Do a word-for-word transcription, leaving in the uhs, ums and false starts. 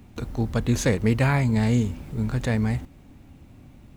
แต่กูปฏิเสธไม่ได้ไงมึงเข้าใจไหม